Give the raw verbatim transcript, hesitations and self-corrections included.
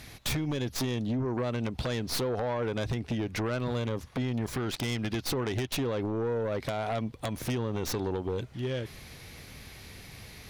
two minutes in, you were running and playing so hard, and I think the adrenaline of being your first game, did it sort of hit you like, whoa, like I, I'm I'm feeling this a little bit? Yeah.